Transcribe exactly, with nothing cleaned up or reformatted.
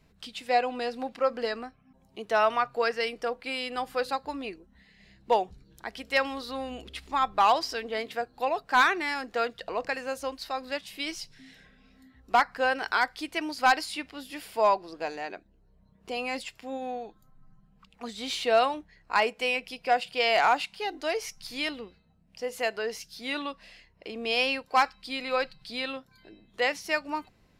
que tiveram o mesmo problema. Então é uma coisa então que não foi só comigo. Bom, aqui temos um tipo uma balsa onde a gente vai colocar, né? Então a localização dos fogos de artifício. Bacana. Aqui temos vários tipos de fogos, galera. Tem tipo os de chão. Aí tem aqui que eu acho que é, acho que é dois quilos. Não sei se é dois quilos e meio, quatro quilos e oito quilos. Deve ser alguma